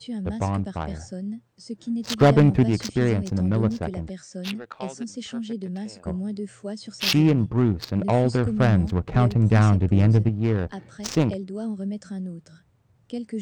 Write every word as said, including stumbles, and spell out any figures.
tue un masque par personne, ce qui n'est évidemment pas suffisant étant donné que la personne est censée changer de masque au moins deux fois sur sa vie. Ne fût-ce qu'au moment où elle prend sa retraite. Après, elle doit en remettre un autre. Quelques